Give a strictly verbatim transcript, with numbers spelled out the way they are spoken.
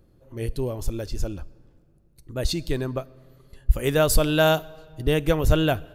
mai hitowa masallaci sallah ba shi kenan ba fa idza salla idan ya gama sallah